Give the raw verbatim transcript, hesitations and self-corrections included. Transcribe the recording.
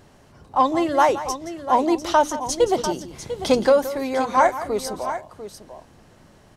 Only light, only, light, only positivity, only positivity can go through your heart crucible.